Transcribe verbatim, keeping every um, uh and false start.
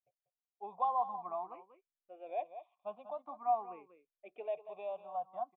igual ao do Broly, estás a ver? Mas enquanto o Broly, aquilo é poder latente,